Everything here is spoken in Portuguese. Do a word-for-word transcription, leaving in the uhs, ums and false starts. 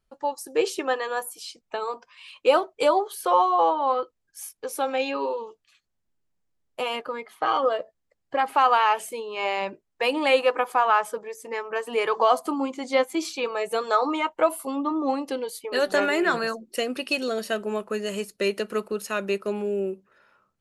o povo subestima, né? Não assiste tanto. Eu, eu sou. Eu sou meio. É, como é que fala? Pra falar, assim, é bem leiga pra falar sobre o cinema brasileiro. Eu gosto muito de assistir, mas eu não me aprofundo muito nos filmes Eu também não. brasileiros. Eu sempre que lança alguma coisa a respeito, eu procuro saber como